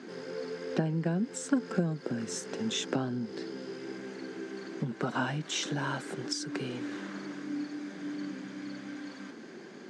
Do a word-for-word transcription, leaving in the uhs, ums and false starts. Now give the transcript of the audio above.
Dein ganzer Körper ist entspannt und bereit, schlafen zu gehen.